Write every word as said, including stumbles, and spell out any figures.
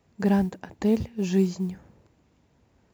гранд отель жизнь